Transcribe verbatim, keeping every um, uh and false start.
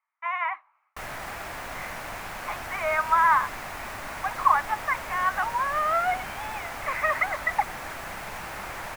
ไอ้เจมอ่ะมันขอฉันแต่งงานแล้วเว้ย